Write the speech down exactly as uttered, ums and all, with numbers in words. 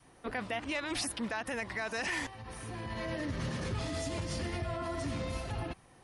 Naprawdę? Ja bym wszystkim dała tę nagrodę.